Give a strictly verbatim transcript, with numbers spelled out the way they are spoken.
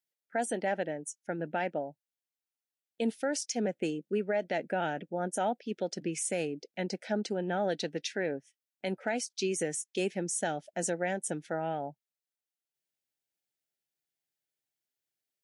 Present evidence from the Bible. In First Timothy, we read that God wants all people to be saved and to come to a knowledge of the truth, and Christ Jesus gave himself as a ransom for all.